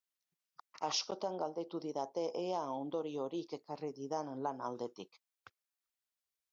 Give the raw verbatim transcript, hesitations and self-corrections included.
Askotan galdetu didate ea ondoriorik ekarri didan lan aldetik.